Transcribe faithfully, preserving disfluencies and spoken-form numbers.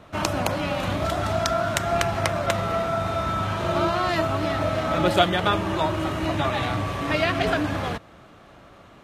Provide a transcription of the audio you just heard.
係咪上面一班落頭頭嚟啊？係啊，喺上面。